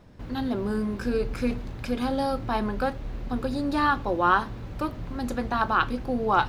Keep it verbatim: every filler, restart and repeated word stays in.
นั่นแหละมึงคือคือคือถ้าเลิกไปมันก็มันก็ยิ่งยากเปล่าวะก็มันจะเป็นตาบาปให้กูอะ